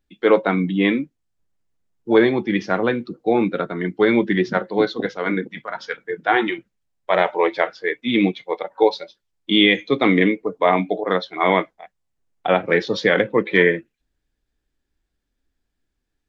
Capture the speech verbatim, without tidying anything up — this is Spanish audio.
pero también pueden utilizarla en tu contra, también pueden utilizar todo eso que saben de ti para hacerte daño, para aprovecharse de ti y muchas otras cosas. Y esto también pues va un poco relacionado a, a las redes sociales porque